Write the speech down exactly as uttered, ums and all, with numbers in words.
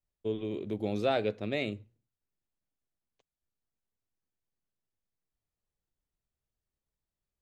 Do, do Gonzaga também?